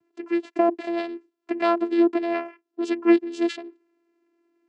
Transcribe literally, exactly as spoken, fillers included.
The British campaign, the God of the open air, was in great musician.